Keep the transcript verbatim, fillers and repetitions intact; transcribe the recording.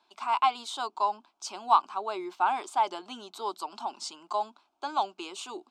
离开爱丽舍宫，前往他位于凡尔赛的另一座总统行宫——灯笼别墅，